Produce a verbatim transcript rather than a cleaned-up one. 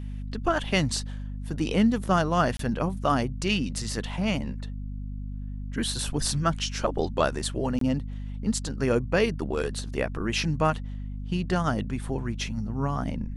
Depart hence, for the end of thy life and of thy deeds is at hand." Drusus was much troubled by this warning, and instantly obeyed the words of the apparition, but he died before reaching the Rhine.